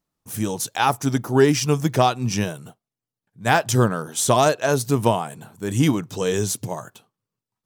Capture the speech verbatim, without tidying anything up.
fields after the creation of the cotton gin. Nat Turner saw it as divine that he would play his part.